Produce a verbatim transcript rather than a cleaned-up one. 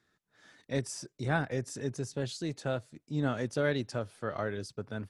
It's yeah, it's it's especially tough. You know, it's already tough for artists, but then